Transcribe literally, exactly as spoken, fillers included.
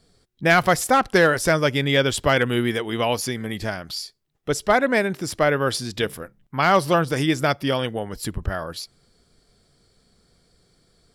Now, if I stop there, it sounds like any other Spider movie that we've all seen many times. But Spider-Man Into the Spider-Verse is different. Miles learns that he is not the only one with superpowers.